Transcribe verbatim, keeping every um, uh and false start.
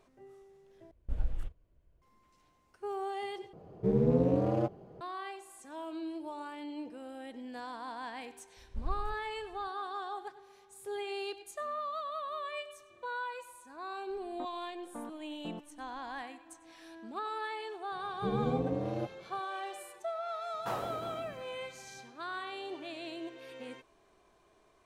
Good night, someone, good night, my love. Sleep tight, my someone, sleep tight, my love. Her star is shining. It